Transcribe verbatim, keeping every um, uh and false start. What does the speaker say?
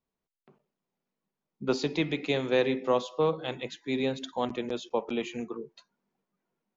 The city became very prosper and experienced continuous population growth.